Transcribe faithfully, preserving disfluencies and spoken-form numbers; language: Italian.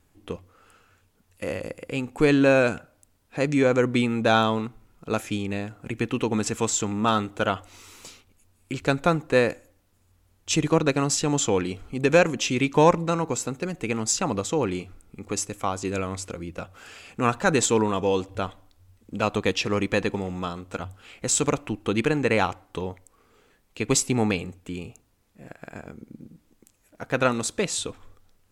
E in quel "Have you ever been down?" alla fine, ripetuto come se fosse un mantra, il cantante ci ricorda che non siamo soli. I The Verve ci ricordano costantemente che non siamo da soli in queste fasi della nostra vita. Non accade solo una volta, dato che ce lo ripete come un mantra, e soprattutto di prendere atto che questi momenti eh, accadranno spesso